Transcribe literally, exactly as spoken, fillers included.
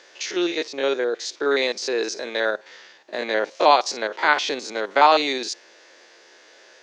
truly get to know their experiences and their and their thoughts and their passions and their values,